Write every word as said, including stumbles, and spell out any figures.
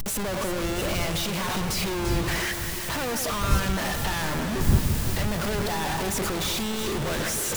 locally, and she happened to post on um, in the group that basically she works